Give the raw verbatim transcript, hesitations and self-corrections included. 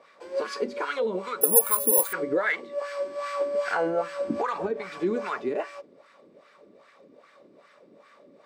So it's, it's going along good. The whole Cotswolds going to be great. And uh, what I'm hoping to do with my jet